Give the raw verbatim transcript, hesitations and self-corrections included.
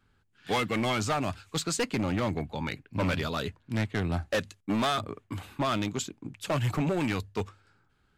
Voiko noin sanoa? Koska sekin on jonkun komi- komedialaji. Mm. Ne kyllä. Et mä, mä oon niinku, se on niinku mun juttu.